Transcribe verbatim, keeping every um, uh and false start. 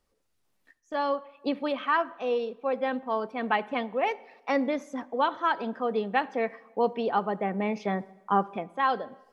So if we have a, for example, ten by ten grid, and this one hot encoding vector will be of a dimension of ten thousand.